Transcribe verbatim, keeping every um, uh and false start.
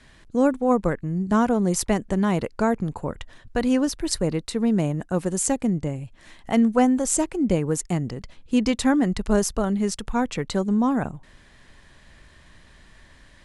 Lord Warburton not only spent the night at Gardencourt, but he was persuaded to remain over the second day, and when the second day was ended, he determined to postpone his departure till the morrow.